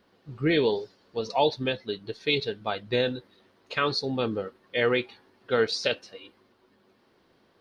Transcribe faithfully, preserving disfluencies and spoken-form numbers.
Greuel was ultimately defeated by then councilmember Eric Garcetti.